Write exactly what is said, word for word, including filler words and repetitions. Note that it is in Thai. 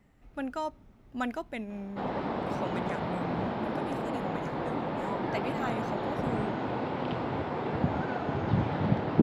มันก็มันก็เป็นของมันอย่างหนึ่งมันก็มีข้อดีของมันอย่างหนึ่งแต่ที่ไทยเขาก็คือ